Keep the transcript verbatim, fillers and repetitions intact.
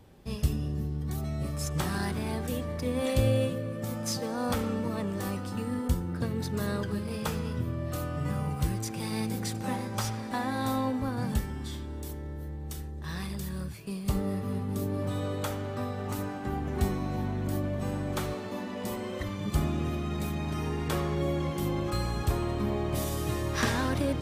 It's not every day that someone like you comes my way. No words can express how much I love you. How did